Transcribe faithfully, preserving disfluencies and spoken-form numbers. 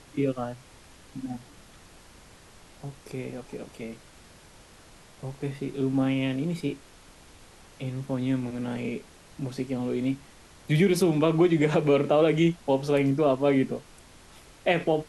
Iya kan. Nah, oke oke oke oke sih, lumayan ini sih infonya mengenai musik yang lo ini. Jujur sumpah gue juga baru tahu lagi pop slang itu apa gitu. Eh pop